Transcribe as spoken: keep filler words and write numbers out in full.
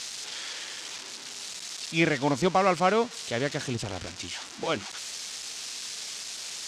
Y reconoció Pablo Alfaro que había que agilizar la plantilla. Bueno.